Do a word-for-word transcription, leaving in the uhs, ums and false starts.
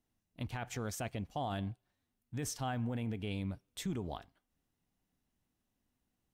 and capture a second pawn, this time winning the game two to one.